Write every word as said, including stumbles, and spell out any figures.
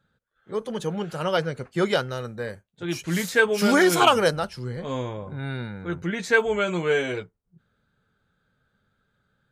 이것도 뭐 전문 단어가 있으니까 기억이 안 나는데. 저기 블리츠에 보면 주회사라 그랬나? 주회? 어. 음. 블리츠에 보면은 왜